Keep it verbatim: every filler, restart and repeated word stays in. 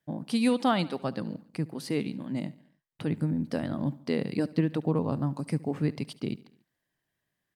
企業単位とかでも結構生理のね取り組みみたいなのってやってるところがなんか結構増えてきていて、